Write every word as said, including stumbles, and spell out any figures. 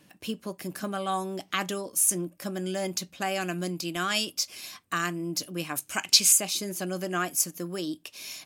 People can come along, adults, and come and learn to play on a Monday night, and we have practice sessions on other nights of the week.